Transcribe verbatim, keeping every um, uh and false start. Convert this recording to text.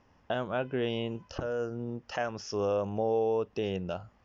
I'm agreeing ten times more than